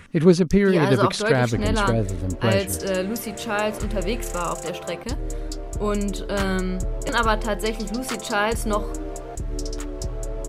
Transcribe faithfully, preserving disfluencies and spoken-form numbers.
It was a period ja, also of extravagance rather than pleasure. Als äh, Lucy Charles unterwegs war auf der Strecke. Und ähm, aber tatsächlich Lucy Charles noch